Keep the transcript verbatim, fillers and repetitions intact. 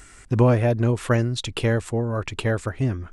The boy had no friends to care for or to care for him.